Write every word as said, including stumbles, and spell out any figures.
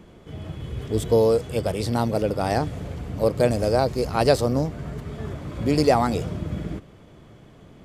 उसको एक हरीश नाम का लड़का आया और कहने लगा कि आजा सोनू बीड़ी ले आवांगे।